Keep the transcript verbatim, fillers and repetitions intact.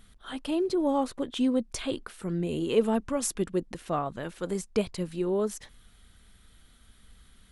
I came to ask what you would take from me if I prospered with the father for this debt of yours.